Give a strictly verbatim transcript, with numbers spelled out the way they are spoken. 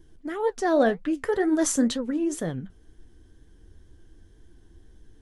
Now, Adela, be good and listen to reason.